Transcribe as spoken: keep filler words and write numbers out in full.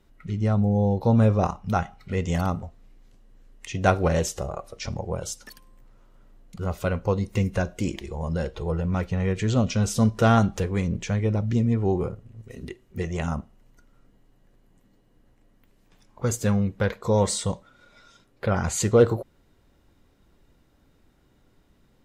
Vediamo come va. Dai, vediamo. Ci dà questa, facciamo questa. Bisogna fare un po' di tentativi, come ho detto, con le macchine che ci sono. Ce ne sono tante, quindi c'è anche la B M W, quindi vediamo. Questo è un percorso classico. Ecco,